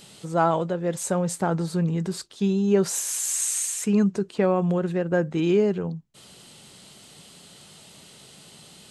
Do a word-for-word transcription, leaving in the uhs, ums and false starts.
casal da versão Estados Unidos que eu sinto que é o amor verdadeiro.